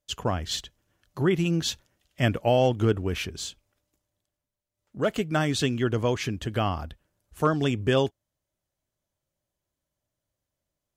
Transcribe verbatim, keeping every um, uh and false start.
Christ. Greetings and all good wishes. Recognizing your devotion to God, firmly built